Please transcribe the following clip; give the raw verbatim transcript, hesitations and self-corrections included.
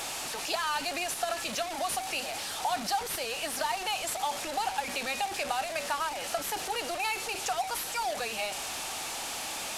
तो क्या आगे भी इस तरह की जंग हो सकती है? और जब से इजराइल ने इस अक्टूबर अल्टीमेटम के बारे में कहा है, तब से पूरी दुनिया इतनी चौकस क्यों हो गई है?